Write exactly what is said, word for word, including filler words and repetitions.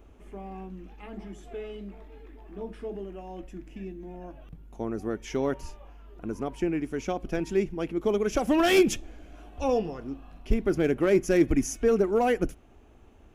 From Andrew Spain, no trouble at all to Cian Moore. Corner's worked short, and there's an opportunity for a shot potentially. Mikey McCulloch with a shot from range! Oh my, keeper's made a great save, but he spilled it right at the